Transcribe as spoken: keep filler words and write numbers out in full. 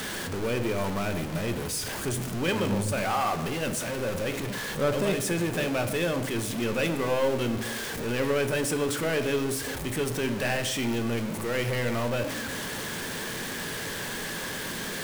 the way the Almighty made us. Because women will say, ah, men say that. They can, well, nobody think, says anything about them because, you know, they can grow old and, and everybody thinks it looks great. It was because they're dashing and their gray hair and all that.